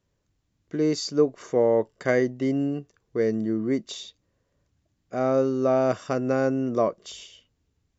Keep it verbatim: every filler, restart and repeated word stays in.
please look for Kadyn when you reach Alaunia Lodge